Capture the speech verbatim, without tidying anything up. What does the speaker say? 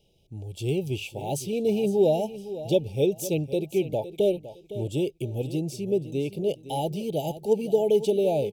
मुझे विश्वास ही नहीं हुआ जब हेल्थ सेंटर के डॉक्टर मुझे इमरजेंसी में देखने आधी रात को भी दौड़े चले आए।